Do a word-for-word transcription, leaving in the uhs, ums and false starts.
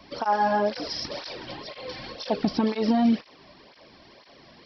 Class. So for some reason